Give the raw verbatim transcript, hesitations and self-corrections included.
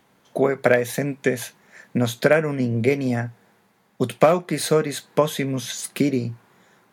quae praesentes nostrarum ingenia ut paucis oris possimus sciri